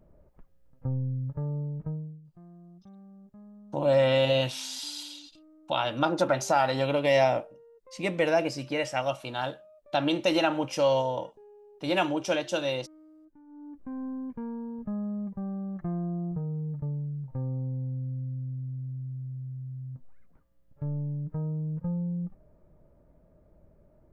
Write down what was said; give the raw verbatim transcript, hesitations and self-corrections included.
Pues... pues me ha hecho pensar, ¿eh? Yo creo que uh, sí que es verdad que si quieres algo al final, también te llena mucho... Te llena mucho el hecho de...